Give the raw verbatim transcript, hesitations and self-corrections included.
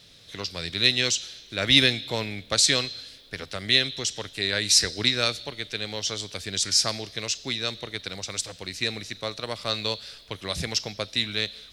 que los madrileños la viven con pasión, pero también pues porque hay seguridad, porque tenemos las dotaciones del SAMUR que nos cuidan, porque tenemos a nuestra policía municipal trabajando, porque lo hacemos compatible